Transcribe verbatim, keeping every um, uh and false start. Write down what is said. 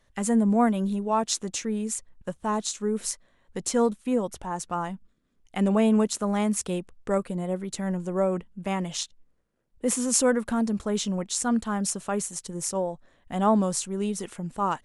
As in the morning he watched the trees, the thatched roofs, the tilled fields pass by, and the way in which the landscape, broken at every turn of the road, vanished. This is a sort of contemplation which sometimes suffices to the soul, and almost relieves it from thought.